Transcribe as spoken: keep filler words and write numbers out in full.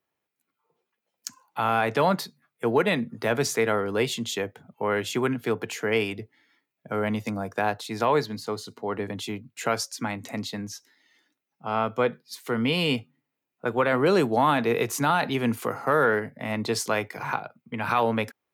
Uh, I don't it wouldn't devastate our relationship, or she wouldn't feel betrayed or anything like that. She's always been so supportive and she trusts my intentions. Uh, but for me, like what I really want, it- it's not even for her and just like how, you know, how we'll make